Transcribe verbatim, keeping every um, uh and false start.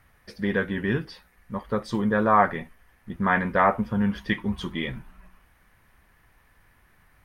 ist weder gewillt noch dazu in der Lage, mit meinen Daten vernünftig umzugehen.